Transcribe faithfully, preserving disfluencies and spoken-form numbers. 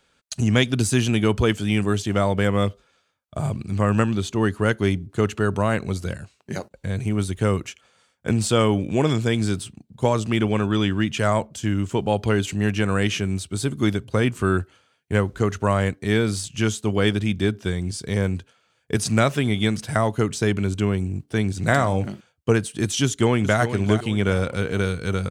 you make the decision to go play for the University of Alabama. Um, if I remember the story correctly, Coach Bear Bryant was there. Yep. And he was the coach. And so one of the things that's caused me to want to really reach out to football players from your generation, specifically that played for, you know, Coach Bryant, is just the way that he did things. And it's nothing against how Coach Saban is doing things now, okay. but it's it's just going just back going and looking at a, at a at a